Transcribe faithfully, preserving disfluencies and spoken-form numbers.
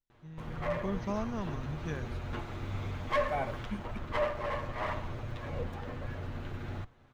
Hum, não ouvi falar não, mano. O que é? Cara.